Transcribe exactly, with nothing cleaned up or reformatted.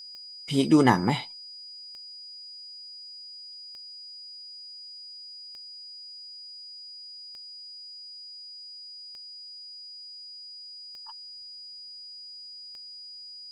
พีคดูหนังไหม